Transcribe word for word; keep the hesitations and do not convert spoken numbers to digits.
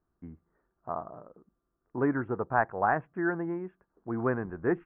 the uh, leaders of the pack last year in the East. We went into this